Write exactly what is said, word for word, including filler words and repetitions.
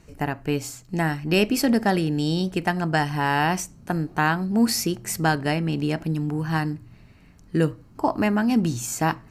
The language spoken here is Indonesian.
terapis. Nah, di episode kali ini kita ngebahas tentang musik sebagai media penyembuhan. Loh, kok memangnya bisa?